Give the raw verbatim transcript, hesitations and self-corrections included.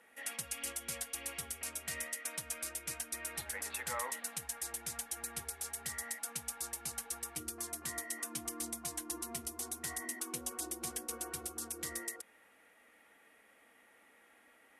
Ready to go.